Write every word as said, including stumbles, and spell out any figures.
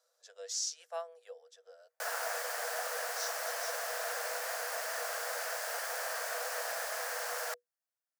这个西方有这个大的